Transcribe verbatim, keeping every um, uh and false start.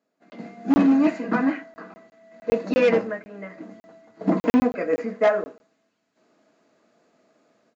Mi niña Silvana. ¿Qué quieres, Macrina? Tengo que decirte algo.